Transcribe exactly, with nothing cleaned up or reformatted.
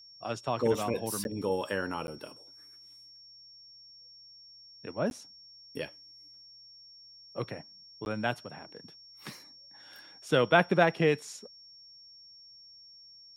I was talking Goldschmidt about Holder single, Arenado double. It was? Yeah. Okay. Well, then that's what happened. So back-to-back hits.